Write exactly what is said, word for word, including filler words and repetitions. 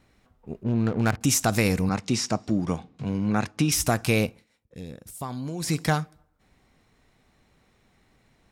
un, un artista vero, un artista puro, un artista che eh, fa musica